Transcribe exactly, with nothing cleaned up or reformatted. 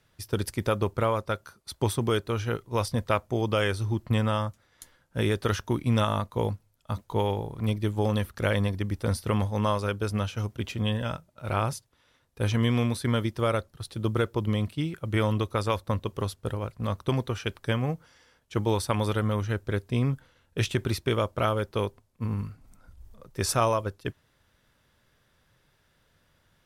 historicky tá doprava tak spôsobuje to, že vlastne tá pôda je zhutnená, je trošku iná ako, ako niekde voľne v krajine, kde by ten strom mohol naozaj bez našeho pričinenia rásť. Takže my mu musíme vytvárať proste dobré podmienky, aby on dokázal v tomto prosperovať. No a k tomuto všetkému, čo bolo samozrejme už aj predtým, ešte prispieva práve to, hm, tie sálavete.